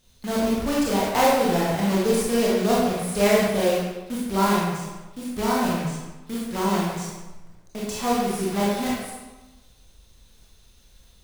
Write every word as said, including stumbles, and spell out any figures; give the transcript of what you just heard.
And I'll be pointed at everywhere, and will whisper and look and stare and say, he's blind, he's blind, he's blind. I tell you, Zuka, I can't